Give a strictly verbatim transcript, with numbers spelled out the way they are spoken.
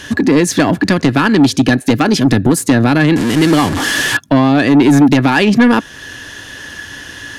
Der ist wieder aufgetaucht, der war nämlich die ganze, der war nicht am der Bus, der war da hinten in dem Raum. Uh, in diesem, der war eigentlich mit dem Ab